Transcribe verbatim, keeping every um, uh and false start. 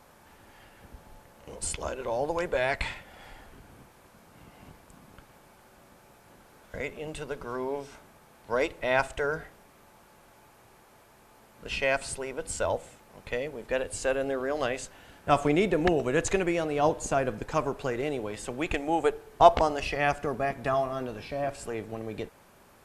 We'll slide it all the way back, right into the groove, right after the shaft sleeve itself. Okay, we've got it set in there real nice. Now if we need to move it, it's going to be on the outside of the cover plate anyway, so we can move it up on the shaft or back down onto the shaft sleeve when we get